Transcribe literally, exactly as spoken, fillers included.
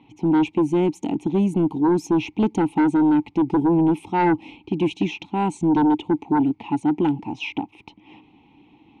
zum Beispiel selbst als riesengroße, splitterfasernackte grüne Frau, die durch die Straßen der Metropole Casablancas stapft.